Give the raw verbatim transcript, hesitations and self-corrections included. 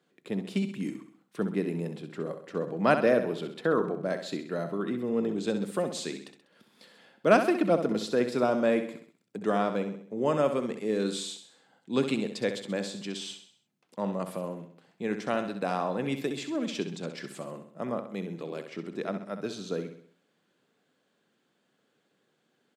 can keep you from getting into tr- trouble. My dad was a terrible backseat driver, even when he was in the front seat. But I think about the mistakes that I make driving. One of them is looking at text messages on my phone, you know, trying to dial anything. You really shouldn't touch your phone. I'm not meaning to lecture, but the, I, I, this is a